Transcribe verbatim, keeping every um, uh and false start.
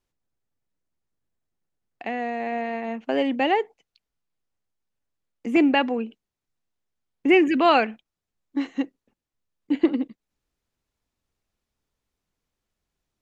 آه فاضل البلد. زيمبابوي. زنزبار.